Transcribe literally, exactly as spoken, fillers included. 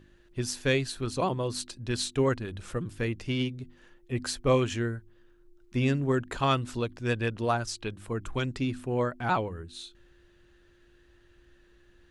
His face was almost distorted from fatigue, exposure, the inward conflict that had lasted for twenty-four hours.